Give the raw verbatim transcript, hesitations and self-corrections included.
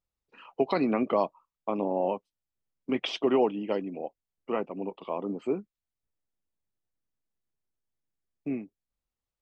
他になんか、あのーメキシコ料理以外にも作られたものとかあるんです？うん。